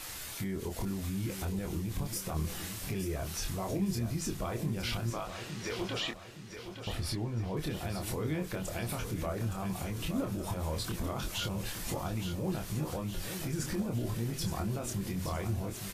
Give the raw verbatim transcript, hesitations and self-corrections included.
für Ökologie an der Uni Potsdam gelehrt. Warum sind diese beiden ja scheinbar sehr unterschiedliche Professionen heute in einer Folge? Ganz einfach, die beiden haben ein Kinderbuch herausgebracht, schon vor einigen Monaten. Und dieses Kinderbuch nehme ich zum Anlass, mit den beiden heute